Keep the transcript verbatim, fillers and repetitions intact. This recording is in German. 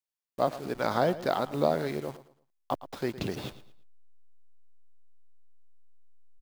war für den Erhalt der Anlage jedoch abträglich.